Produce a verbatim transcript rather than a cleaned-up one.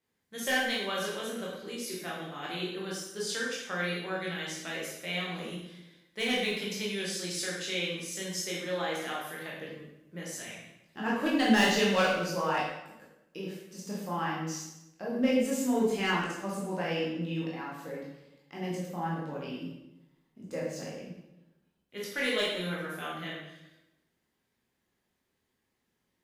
The sad thing was it wasn't the police who found the body, it was the search party organized by his family. They had been continuously searching since they realized Alfred had been missing. And I couldn't imagine what it was like if just to find, I mean, it's a small town, it's possible they knew Alfred, and then to find the body, devastating. It's pretty likely whoever found him